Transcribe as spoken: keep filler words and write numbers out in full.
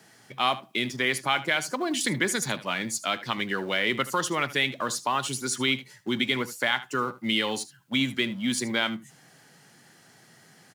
Up in today's podcast, a couple interesting business headlines uh, coming your way. But first, we want to thank our sponsors this week. We begin with Factor Meals. We've been using them